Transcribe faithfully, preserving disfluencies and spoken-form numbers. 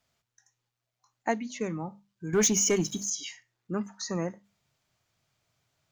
Habituellement, le logiciel est fictif, non fonctionnel.